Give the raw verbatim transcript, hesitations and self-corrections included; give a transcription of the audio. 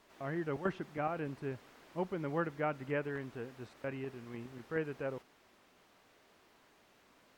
are here to worship God and to open the Word of God together and to, to study it, and we, we pray that that'll